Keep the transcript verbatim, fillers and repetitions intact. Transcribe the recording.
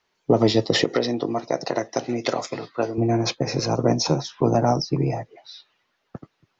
La vegetació presenta un marcat caràcter nitròfil, predominen espècies arvenses, ruderals i viàries.